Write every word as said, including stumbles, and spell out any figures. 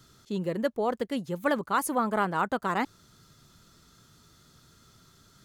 இங்க இருந்து போறதுக்கு எவ்வளவு காசு வாங்குறான் அந்த ஆட்டோக்காரன்?